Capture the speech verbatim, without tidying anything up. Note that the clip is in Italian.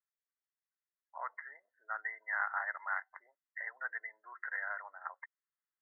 Oggi la Alenia Aermacchi è una delle industrie aeronautiche